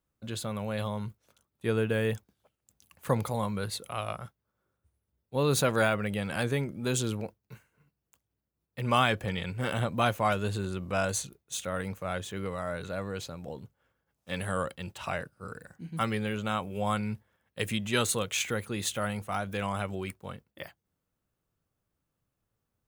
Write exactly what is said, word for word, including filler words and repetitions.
just on the way home the other day from Columbus. Uh, will this ever happen again? I think this is, in my opinion, by far this is the best starting five Sugawara has ever assembled in her entire career. Mm-hmm. I mean, there's not one. If you just look strictly starting five, they don't have a weak point. Yeah.